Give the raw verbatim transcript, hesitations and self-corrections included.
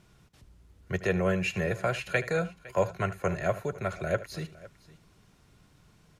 Mit der neuen Schnellfahrstrecke braucht man von Erfurt nach Leipzig